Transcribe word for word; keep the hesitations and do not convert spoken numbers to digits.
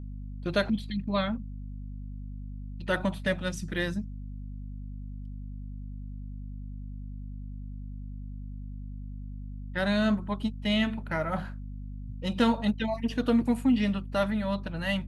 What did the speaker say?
Tu tá quanto tempo lá? Tu tá quanto tempo nessa empresa? Caramba, pouquinho tempo, cara. Ó. Então, então acho que eu tô me confundindo. Tu tava em outra, né?